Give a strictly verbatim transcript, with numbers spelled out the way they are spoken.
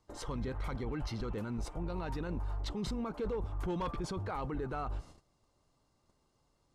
선제 타격을 지저대는 송강아지는 청승맞게도 범 앞에서 까불려다